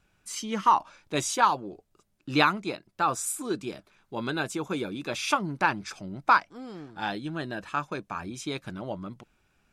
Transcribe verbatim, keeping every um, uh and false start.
七号的下午两点到四点，我们呢就会有一个圣诞崇拜。嗯，啊、呃，因为呢他会把一些可能我们不